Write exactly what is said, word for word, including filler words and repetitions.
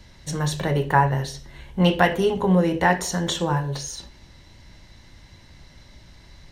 predicades, ni patir incomoditats sensuals.